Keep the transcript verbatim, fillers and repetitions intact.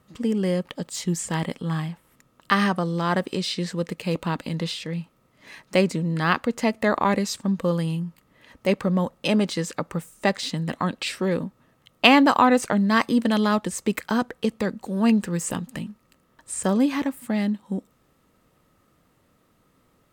lived a two-sided life. I have a lot of issues with the K-pop industry. They do not protect their artists from bullying. They promote images of perfection that aren't true. And the artists are not even allowed to speak up if they're going through something. Sulli had a friend who